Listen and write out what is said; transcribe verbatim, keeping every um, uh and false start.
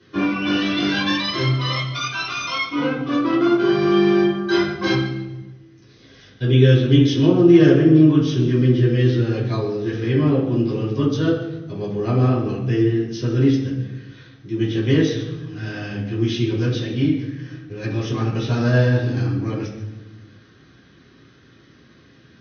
Amigues, amics, molt bon dia, benvinguts un diumenge més a Caldes F M, al punt de les dotze, amb el programa L'Arpell Sardanista. Diumenge més, eh, que avui sí que podem ser aquí. La setmana passada, en programes